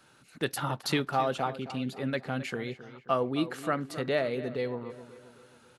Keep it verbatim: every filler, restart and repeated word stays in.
the top two college hockey teams in the country a week from today, the day we're